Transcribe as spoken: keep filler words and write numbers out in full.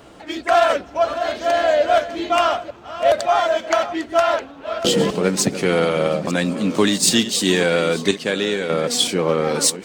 Le problème, c'est qu'on a une, une politique qui est euh, décalée euh, sur, euh, sur